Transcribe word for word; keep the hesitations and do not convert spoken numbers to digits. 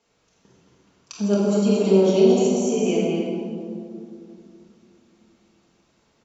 запусти приложение со вселенной